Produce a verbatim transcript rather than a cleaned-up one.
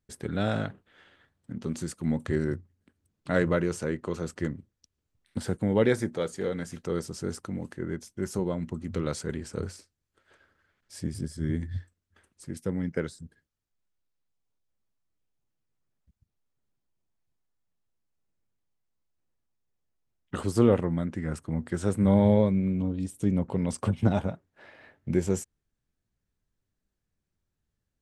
estelar. Entonces, como que hay varios, hay cosas que, o sea, como varias situaciones y todo eso. O sea, es como que de, de eso va un poquito la serie, ¿sabes? Sí, sí, sí. Sí, está muy interesante. Justo las románticas, como que esas no, no he visto y no conozco nada de esas.